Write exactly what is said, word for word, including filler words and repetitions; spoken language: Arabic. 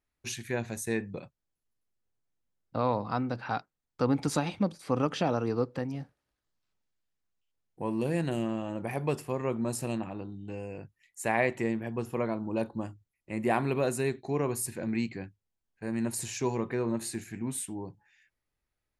يخش فيها فساد بقى. اه عندك حق. طب انت صحيح ما بتتفرجش على رياضات تانية؟ والله انا انا بحب اتفرج مثلا على ال- ساعات، يعني بحب اتفرج على الملاكمة. يعني دي عاملة بقى زي الكورة بس في امريكا، فاهم؟ نفس الشهرة كده ونفس الفلوس و...